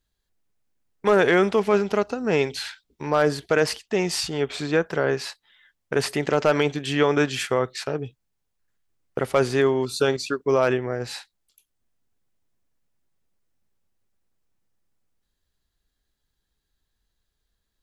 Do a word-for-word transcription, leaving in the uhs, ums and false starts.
Mano, eu não tô fazendo tratamento, mas parece que tem sim, eu preciso ir atrás. Parece que tem tratamento de onda de choque, sabe? Pra fazer o sangue circular ali mais.